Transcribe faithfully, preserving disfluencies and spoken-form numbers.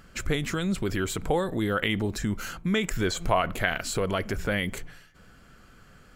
Patrons, with your support, we are able to make this podcast. So I'd like to thank